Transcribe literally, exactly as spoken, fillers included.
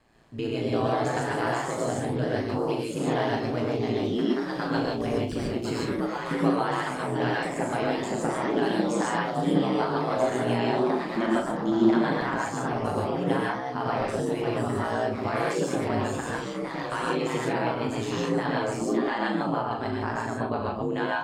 Bigyan dollars sa gastos ng doon COVID simula ng buwan na naging hanggang twenty twenty-two. Babasa ang lahat sa bayan sa sasalunan sa ating mga kapasayaw na mapagdiin ang atas ng babawila para sa tuwing ang mahal para sa pagbansa. Ayon sa Government Institution na nagsimula ng mababakantas ng mababakuna